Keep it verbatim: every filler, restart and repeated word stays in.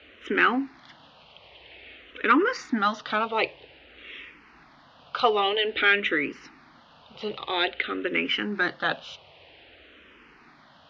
smell. It almost smells kind of like cologne and pine trees. It's an odd combination, but that's